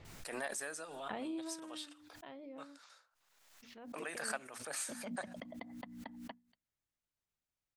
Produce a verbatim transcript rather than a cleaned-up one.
كأنها ازازه وعامل أيوة. نفسي بشرب. ايوه بالظبط والله كده. تخلف بس.